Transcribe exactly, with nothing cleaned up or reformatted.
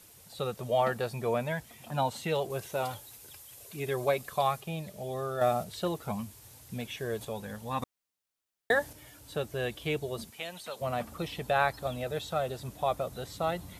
so that the water doesn't go in there, and I'll seal it with uh, either white caulking or uh, silicone to make sure it's all there. We'll have a here so that the cable is pinned, so that when I push it back on the other side, it doesn't pop out this side.